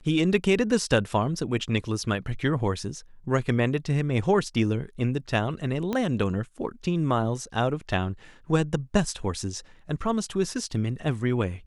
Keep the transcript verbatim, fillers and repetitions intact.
He indicated the stud farms at which Nicholas might procure horses, recommended to him a horse dealer in the town and a landowner fourteen miles out of town who had the best horses, and promised to assist him in every way.